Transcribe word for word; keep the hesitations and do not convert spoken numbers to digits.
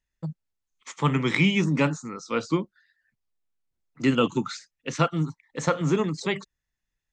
von einem riesen Ganzen ist, weißt du, den du da guckst. Es hat einen, es hat einen Sinn und einen Zweck.